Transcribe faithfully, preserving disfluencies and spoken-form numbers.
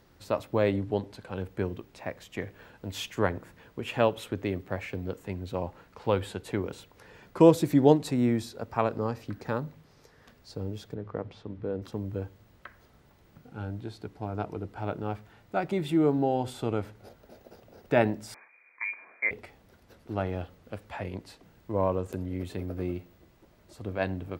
So that's where you want to kind of build up texture and strength, which helps with the impression that things are closer to us. Of course, if you want to use a palette knife, you can. So I'm just going to grab some burnt umber and just apply that with a palette knife. That gives you a more sort of dense, thick layer of paint rather than using the sort of end of a